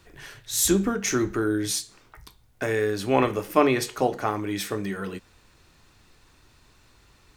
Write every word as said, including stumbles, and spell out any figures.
Super Troopers is one of the funniest cult comedies from the early